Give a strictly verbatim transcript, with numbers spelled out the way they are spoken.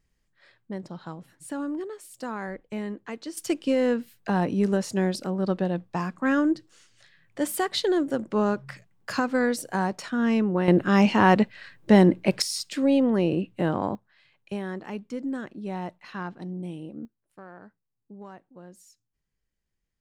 mental health. So I'm going to start, and I just to give uh, you listeners a little bit of background. The section of the book covers a time when I had been extremely ill, and I did not yet have a name for what was